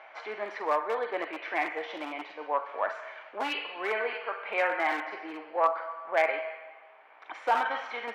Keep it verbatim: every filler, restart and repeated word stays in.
students who are really going to be transitioning into the workforce. We really prepare them to be work ready. Some of the students